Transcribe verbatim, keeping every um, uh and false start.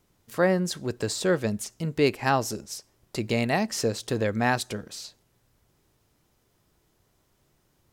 friends with the servants in big houses to gain access to their masters.